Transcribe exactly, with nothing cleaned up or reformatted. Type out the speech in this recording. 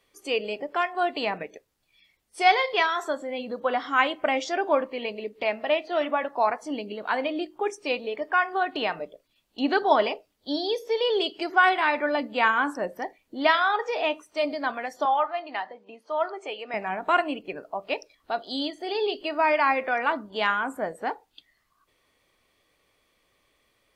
സ്റ്റേറ്റിലേക്ക് കൺവേർട്ട് ചെയ്യാൻ പറ്റും. ചില ഗ്യാസസിന് ഇതുപോലെ ഹൈ പ്രഷർ കൊടുത്തില്ലെങ്കിലും ടെമ്പറേച്ചർ ഒരുപാട് കുറച്ചില്ലെങ്കിലും അതിനെ ലിക്വിഡ് സ്റ്റേറ്റിലേക്ക് കൺവേർട്ട് ചെയ്യാൻ പറ്റും. ഇതുപോലെ ഈസിലി ലിക്വിഫൈഡ് ആയിട്ടുള്ള ഗ്യാസസ് ലാർജ് എക്സ്റ്റെന്റ് നമ്മുടെ സോൾവെന്റിനകത്ത് ഡിസോൾവ് ചെയ്യും എന്നാണ് പറഞ്ഞിരിക്കുന്നത്. ഓക്കെ, അപ്പം ഈസിലി ലിക്വിഫൈഡ് ആയിട്ടുള്ള ഗ്യാസസ്